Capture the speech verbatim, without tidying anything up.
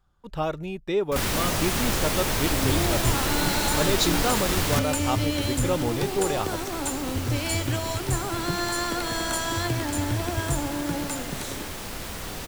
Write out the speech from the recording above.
થારની તે વર્ષમાં બીજી સતત હિટ ફિલ્મ હતી અને ચિંતામણી દ્વારા સ્થાપિત વિક્રમોને તોડ્યા હતા.